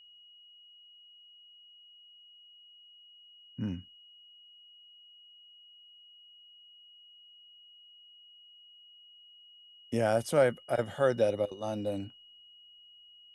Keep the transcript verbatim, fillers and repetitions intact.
Mm. Yeah, that's why I've I've heard that about London.